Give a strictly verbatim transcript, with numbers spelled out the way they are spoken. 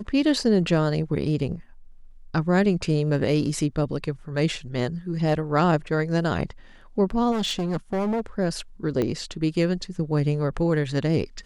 Peterson and Johnny were eating. A writing team of A E C public information men who had arrived during the night were polishing a formal press release to be given to the waiting reporters at eight.